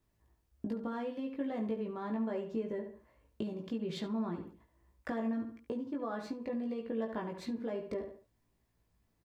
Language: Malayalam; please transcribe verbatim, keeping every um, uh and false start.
ദുബായിലേക്കുള്ള എൻ്റെ വിമാനം വൈകിയത് എനിക്ക് വിഷമമായി. കാരണം എനിക്ക് വാഷിങ്ടണിലേക്കുള്ള കണക്ഷൻ ഫ്ലൈറ്റ്